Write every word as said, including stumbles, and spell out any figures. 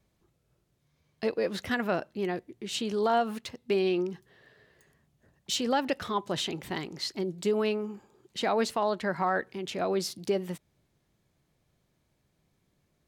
it, it was kind of a, you know, she loved being, she loved accomplishing things and doing, she always followed her heart, and she always did the